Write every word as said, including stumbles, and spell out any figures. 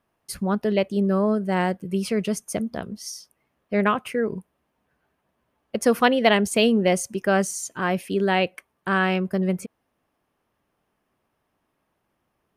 Just want to let you know that these are just symptoms. They're not true. It's so funny that I'm saying this because I feel like I'm convincing